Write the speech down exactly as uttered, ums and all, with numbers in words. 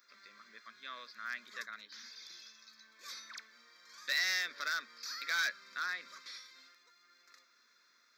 Und den machen wir von hier aus. Nein, geht ja gar nicht. Bäm, verdammt. Egal. Nein.